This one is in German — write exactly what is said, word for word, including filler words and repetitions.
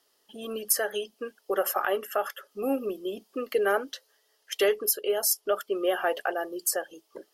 Mahinizariten oder vereinfacht Numiniten genannt, stellten zuerst noch die Mehrheit aller Nizariten.